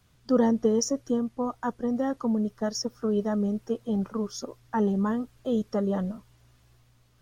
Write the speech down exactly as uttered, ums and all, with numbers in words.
Durante ese tiempo aprende a comunicarse fluidamente en ruso, alemán e italiano.